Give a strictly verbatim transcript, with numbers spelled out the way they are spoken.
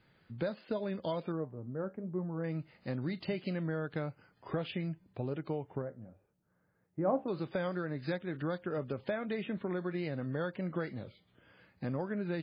best-selling author of American Boomerang and Retaking America, Crushing Political Correctness. He also is a founder and executive director of the Foundation for Liberty and American Greatness, an organization